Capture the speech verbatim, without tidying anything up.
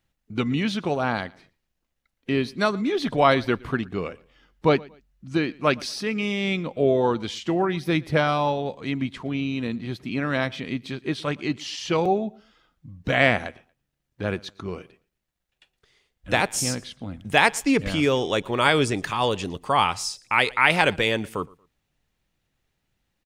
the musical act is, now the music-wise, they're pretty good. But the like singing or the stories they tell in between and just the interaction, it just it's like it's so bad that it's good. And that's I can't explain it. That's the appeal. Yeah. Like when I was in college in lacrosse, I, I had a band for